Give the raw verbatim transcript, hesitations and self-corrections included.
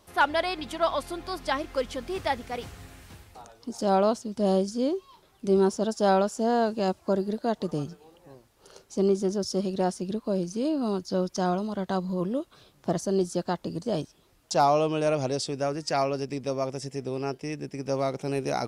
सामने निजर असंतोष जाहिर करिसेंती हिताधिकारी। चाउल असुविधा है दुई मसर चाउल से गैप कर काटी दे से निजे जो से आसिक कही जो चाउल मोरटा भूल फेर से निजे काटिक जा चाउल मिलने भारी असुविधा होती चाउल जी देवा कथा से दौना जी देवा कथा नहीं